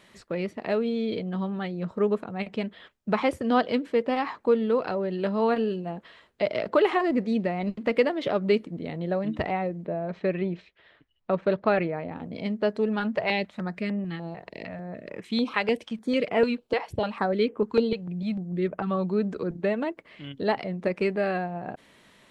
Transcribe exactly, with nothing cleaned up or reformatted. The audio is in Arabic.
كويسة قوي ان هم يخرجوا في اماكن. بحس ان هو الانفتاح كله او اللي هو ال... آه، كل حاجة جديدة، يعني انت كده مش updated. يعني لو انت قاعد آه، في الريف او في القرية، يعني انت طول ما انت قاعد في مكان آه، آه، فيه حاجات كتير قوي بتحصل حواليك وكل جديد بيبقى موجود قدامك، مم. لا انت كده